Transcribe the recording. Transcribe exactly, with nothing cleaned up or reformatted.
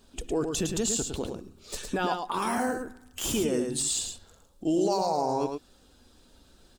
or to discipline. Now, our kids long